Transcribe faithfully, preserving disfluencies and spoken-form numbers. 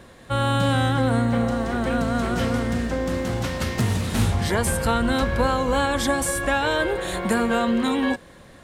Жасқанып ала жастан даламның